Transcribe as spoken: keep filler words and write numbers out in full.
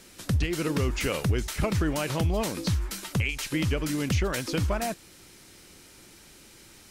David Arocho with Countrywide Home Loans, H B W Insurance and Finance.